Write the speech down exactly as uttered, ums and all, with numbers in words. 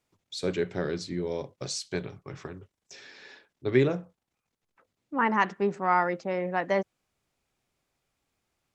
Sergio Perez, you are a spinner, my friend. Nabila? Mine had to be Ferrari too. Like there's